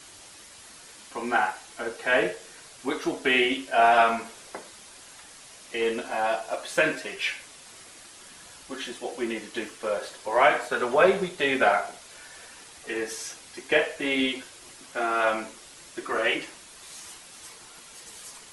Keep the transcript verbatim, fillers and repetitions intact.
from that, okay, which will be um, in uh, a percentage, which is what we need to do first. Alright, so the way we do that is to get the, um, the grade,